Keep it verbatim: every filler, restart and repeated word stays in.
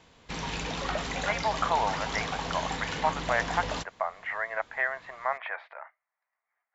A Cable call on the Demon God responded by attacking the band during an appearance in Manchester.